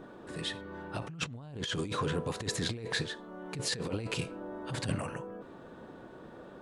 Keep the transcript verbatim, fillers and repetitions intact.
έκθεση. Απλώς μου άρεσε ο ήχος από αυτές τις λέξεις και τις έβαλα εκεί. Αυτό είναι όλο.